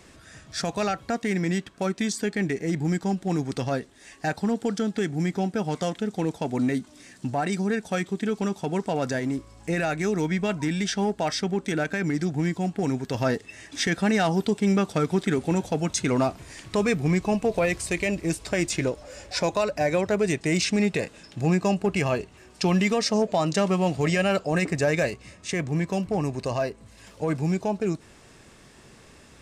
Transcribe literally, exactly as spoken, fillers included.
সকাল আটটা তিন মিনিট পঁয়ত্রিশ সেকেন্ডে এই ভূমিকম্প অনুভূত হয়। এখনও পর্যন্ত এই ভূমিকম্পে হতাহতের কোনো খবর নেই। বাড়িঘরের ক্ষয়ক্ষতিরও কোনো খবর পাওয়া যায়নি। এর আগেও রবিবার দিল্লি সহ পার্শ্ববর্তী এলাকায় মৃদু ভূমিকম্প অনুভূত হয়। সেখানে আহত কিংবা ক্ষয়ক্ষতিরও কোনো খবর ছিল না। তবে ভূমিকম্প কয়েক সেকেন্ড স্থায়ী ছিল। সকাল এগারোটা বেজে তেইশ মিনিটে ভূমিকম্পটি হয়। চণ্ডীগড় সহ পাঞ্জাব এবং হরিয়ানার অনেক জায়গায় সে ভূমিকম্প অনুভূত হয়। ওই ভূমিকম্পের